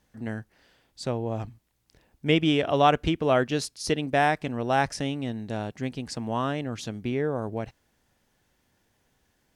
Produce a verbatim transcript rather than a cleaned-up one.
partner. So uh, maybe a lot of people are just sitting back and relaxing and uh, drinking some wine or some beer or what.